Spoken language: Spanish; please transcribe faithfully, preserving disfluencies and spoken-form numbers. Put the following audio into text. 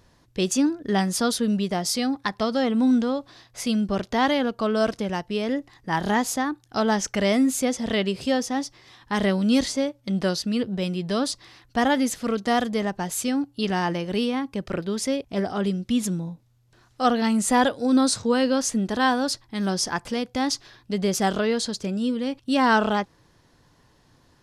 Beijing lanzó su invitación a todo el mundo sin importar el color de la piel, la raza o las creencias religiosas a reunirse en dos mil veintidós para disfrutar de la pasión y la alegría que produce el olimpismo. Organizar unos juegos centrados en los atletas de desarrollo sostenible y ahorrar